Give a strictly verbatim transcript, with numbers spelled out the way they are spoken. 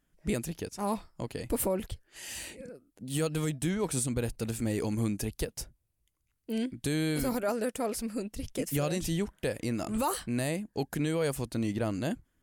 Bentricket? Ja, okay. På folk. Ja, det var ju du också som berättade för mig om hundtricket. Mm. Du... Så har du aldrig hört talas om hundtricket? Jag hade inte gjort det innan. Va? Nej, och nu har jag fått en ny granne.